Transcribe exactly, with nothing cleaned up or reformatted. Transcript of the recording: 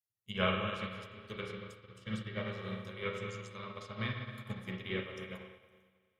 Hi ha algunes infraestructures i construccions lligades a l'anteriors usos de l'embassament que convindria retirar.